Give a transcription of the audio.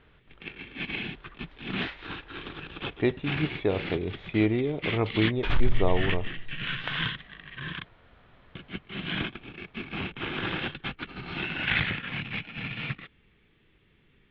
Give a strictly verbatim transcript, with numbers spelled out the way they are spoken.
пятидесятая серия Рабыня Изаура.